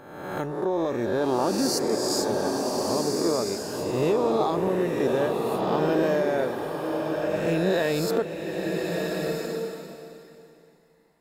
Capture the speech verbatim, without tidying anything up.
controller ಇದೆ, logistics ಭಾಳ ಮುಖ್ಯವಾಗಿ ಕೇವಲ ಆರ್ಮಮೆಂಟ್ ಇದೆ, ಆಮೇಲೆ ಇನ್ಸ್ಪೆಕ್ಟ್